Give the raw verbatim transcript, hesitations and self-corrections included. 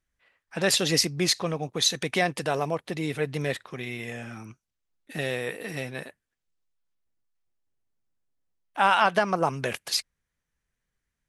Adesso si esibiscono con queste piante dalla morte di Freddie Mercury. eh, eh, eh, a- Adam Lambert.